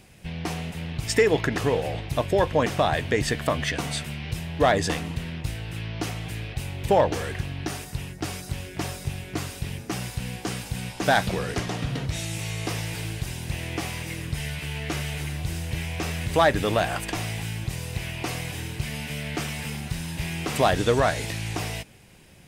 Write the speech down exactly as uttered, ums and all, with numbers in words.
Stable control of four point five basic functions. Rising, forward, backward, fly to the left, fly to the right,